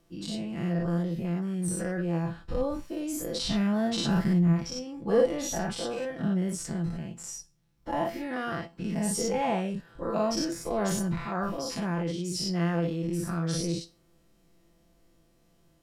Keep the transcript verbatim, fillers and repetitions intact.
Teaching and one family in Serbia both face the challenge of connecting with their stepchildren amidst complaints. But fear not, because today we're going to explore some powerful strategies to navigate these conversations.